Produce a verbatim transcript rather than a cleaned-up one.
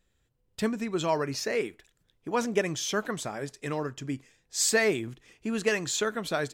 Timothy was already saved. He wasn't getting circumcised in order to be saved. He was getting circumcised